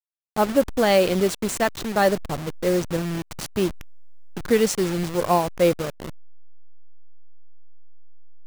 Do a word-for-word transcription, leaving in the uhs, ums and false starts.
Of the play and its reception by the public there is no need to speak. The criticisms were all favorable.